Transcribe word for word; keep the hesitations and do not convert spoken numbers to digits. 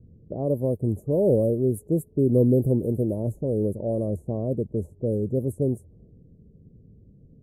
out of our control. It was just the momentum internationally was on our side at this stage. Ever since